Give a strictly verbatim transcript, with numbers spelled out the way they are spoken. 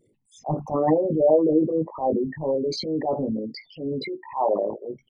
A fine Yale Labour Party coalition government came to power with